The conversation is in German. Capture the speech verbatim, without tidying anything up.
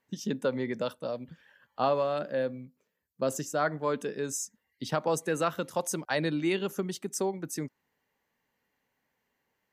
nicht hinter mir gedacht haben. Aber ähm, was ich sagen wollte ist, ich habe aus der Sache trotzdem eine Lehre für mich gezogen, beziehungsweise